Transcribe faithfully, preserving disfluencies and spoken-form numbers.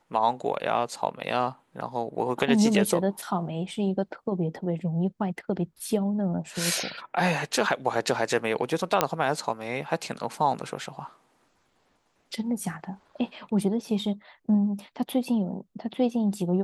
芒果呀、草莓啊，然后我会跟着那你季节走。有没有觉得草莓是一个特别特别容易坏、特别娇嫩的水果？哎呀，这还我还这还真没有，我觉得从大统华买的草莓还挺能放的，说实话。真的假的？哎，我觉得其实，嗯，他最近有，他最近几个月